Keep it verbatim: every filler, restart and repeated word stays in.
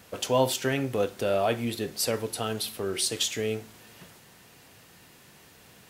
a twelve string, but uh, I've used it several times for six string.